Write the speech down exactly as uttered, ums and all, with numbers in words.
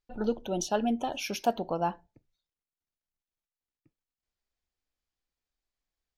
Produktuen salmenta sustatuko da.